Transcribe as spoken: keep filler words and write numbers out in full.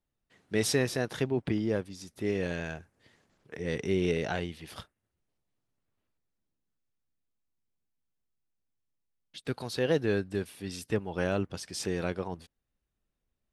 Mais c'est, c'est un très beau pays à visiter euh, et, et à y vivre. Je te conseillerais de, de visiter Montréal parce que c'est la grande